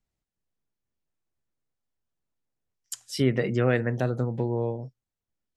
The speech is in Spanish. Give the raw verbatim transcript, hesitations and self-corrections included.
Sí, te- yo el mental lo tengo un poco